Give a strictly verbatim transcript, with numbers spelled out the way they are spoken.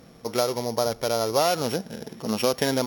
Claro como para esperar al V A R, no sé, con nosotros tienen